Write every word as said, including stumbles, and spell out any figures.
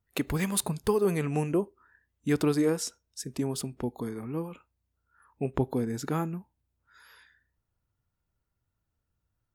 que podemos con todo en el mundo, y otros días sentimos un poco de dolor, un poco de desgano.